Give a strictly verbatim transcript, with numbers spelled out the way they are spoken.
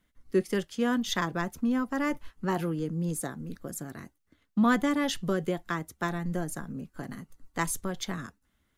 دکتر کیان شربت می آورد و روی میزم می گذارد. مادرش با دقت براندازم می کند. دستپاچه‌ام.